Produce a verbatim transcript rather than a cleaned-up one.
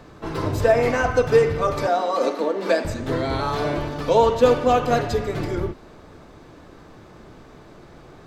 I'm staying at the big hotel, according to Betsy Brown. Old Joe Clark had a chicken coop.